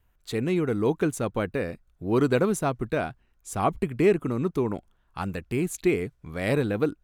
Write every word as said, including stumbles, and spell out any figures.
சென்னையோட லோக்கல் சாப்பாட்ட ஒரு தடவ சாப்பிட்டா சாப்பிட்டுக்கிட்டே இருக்கணும்னு தோணும், அந்த டேஸ்டே வேற லெவல்.